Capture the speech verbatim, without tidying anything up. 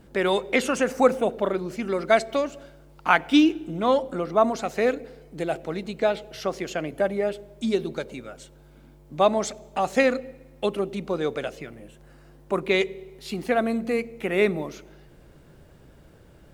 Pero esos esfuerzos por reducir los gastos, aquí no los vamos a hacer de las políticas sociosanitarias y educativas. Vamos a hacer otro tipo de operaciones, porque, sinceramente, creemos